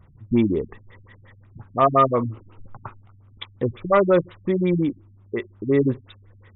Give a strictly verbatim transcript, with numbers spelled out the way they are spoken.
did. Um, as far as I see, it is